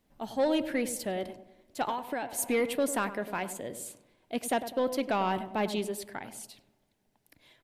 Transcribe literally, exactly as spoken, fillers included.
a holy priesthood, to offer up spiritual sacrifices acceptable to God by Jesus Christ.